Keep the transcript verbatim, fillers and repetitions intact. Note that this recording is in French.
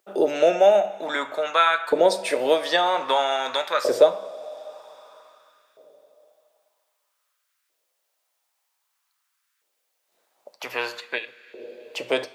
Au moment où le combat commence, tu reviens dans, dans toi, c'est ça ? Tu peux, tu peux, tu peux